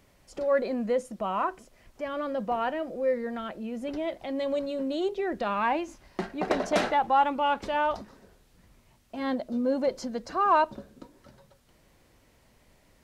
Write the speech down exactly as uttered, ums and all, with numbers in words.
stored in this box down on the bottom where you're not using it. And then when you need your dies, you can take that bottom box out and move it to the top